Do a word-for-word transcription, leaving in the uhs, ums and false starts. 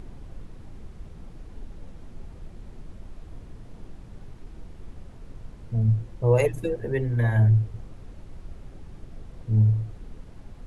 مم. هو ايه الفرق بين آه، مم.